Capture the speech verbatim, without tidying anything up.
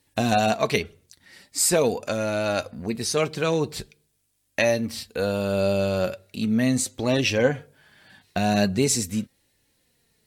Uh, okay, so uh, with a sore throat and uh, immense pleasure, uh, this is the